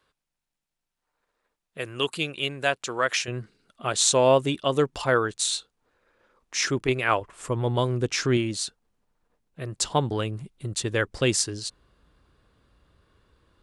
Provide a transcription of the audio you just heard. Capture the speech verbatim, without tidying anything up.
And looking in that direction, I saw the other pirates trooping out from among the trees and tumbling into their places.